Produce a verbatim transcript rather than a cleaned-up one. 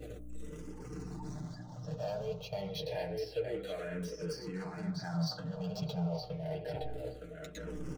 The area changed hands several times as the European House and United North America.